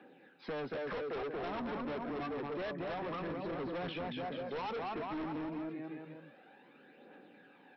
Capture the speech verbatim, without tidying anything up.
says a couple found that among the dead relatives of his Russian brought it to him